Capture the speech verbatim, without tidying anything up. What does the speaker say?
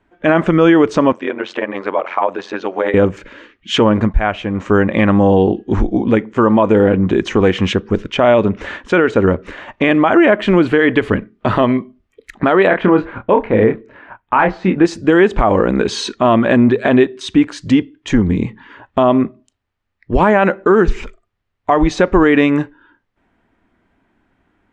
And I'm familiar with some of the understandings about how this is a way of showing compassion for an animal, who, like for a mother and its relationship with a child, and et cetera, et cetera. And my reaction was very different. Um, my reaction was, okay, I see this. There is power in this, um, and and it speaks deep to me. Um, why on earth are we separating